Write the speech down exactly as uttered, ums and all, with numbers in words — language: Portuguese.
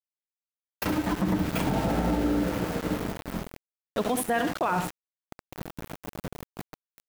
Eu considero um clássico.